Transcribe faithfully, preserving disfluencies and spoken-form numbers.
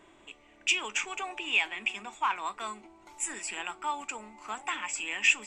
只有初中毕业文凭的华罗庚自学了高中和大学数